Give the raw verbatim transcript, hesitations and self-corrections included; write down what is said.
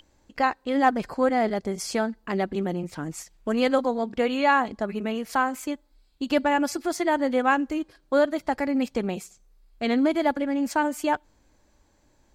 en la mejora de la atención a la primera infancia, poniendo como prioridad esta primera infancia y que para nosotros era relevante poder destacar en este mes. En el mes de la primera infancia